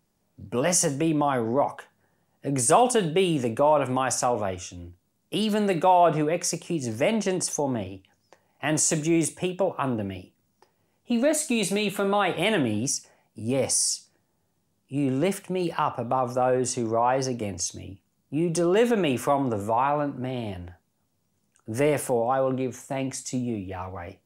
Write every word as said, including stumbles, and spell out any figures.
Blessed be my rock. Exalted be the God of my salvation, even the God who executes vengeance for me and subdues people under me. He rescues me from my enemies. Yes, you lift me up above those who rise against me. You deliver me from the violent man. Therefore I will give thanks to you, Yahweh,